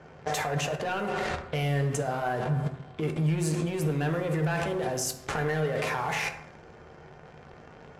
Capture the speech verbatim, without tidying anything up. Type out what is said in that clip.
hard shutdown and uh, use, use the memory of your backend as primarily a cache.